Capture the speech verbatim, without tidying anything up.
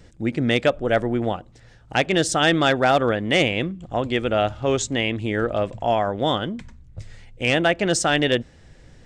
We can make up whatever we want. I can assign my router a name. I'll give it a host name here of R one, and I can assign it a